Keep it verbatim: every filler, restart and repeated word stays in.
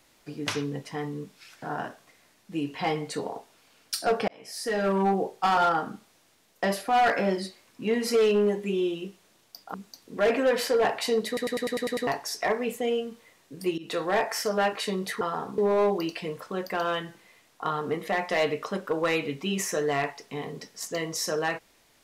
using the ten, uh, the pen tool. Okay, so um, as far as using the regular selection tool to select everything, the direct selection tool we can click on. Um, in fact, I had to click away to deselect and then select